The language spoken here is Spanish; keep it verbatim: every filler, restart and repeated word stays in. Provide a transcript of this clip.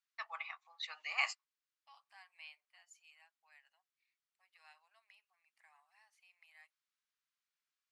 te pones en función de eso. Totalmente así, de acuerdo. Pues yo hago lo mismo, mi trabajo es así, mira.